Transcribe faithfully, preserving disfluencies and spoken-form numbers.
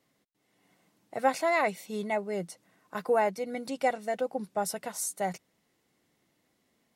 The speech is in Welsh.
Efallai aeth hi i newid, ac wedyn mynd i gerdded o gwmpas y castell.